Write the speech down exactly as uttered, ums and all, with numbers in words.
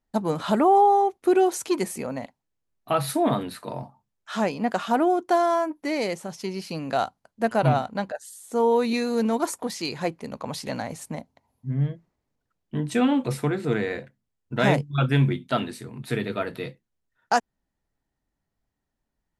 多分、ハロープロ好きですよね。あ、そうなんですか。はい。なんか、ハロータで、サッシ自身が。だかはい。ら、なんか、そういうのが少し入ってるのかもしれないですね。うん。一応なんかそれぞれライはい。ブは全部行ったんですよ。連れてかれて。